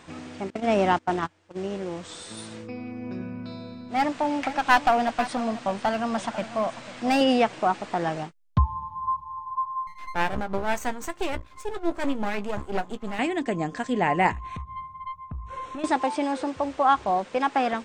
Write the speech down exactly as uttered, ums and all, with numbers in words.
Siyempre, nahihirapan na ako kumilos. Meron pong pagkakataon na pag sumumpong, talagang masakit po. Naiiyak po ako talaga. Para mabawasan ang sakit, sinubukan ni Mardy ang ilang ipinayo ng kanyang kakilala. Minsan, pag sinusumpong po ako, pinapahiram